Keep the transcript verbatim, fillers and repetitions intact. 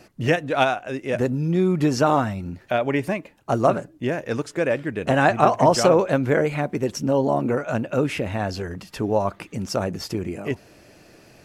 Yeah, uh, yeah. The new design. Uh, what do you think? I love it. Yeah, it looks good. Edgar did it. And I I also job. am very happy that it's no longer an OSHA hazard to walk inside the studio. It,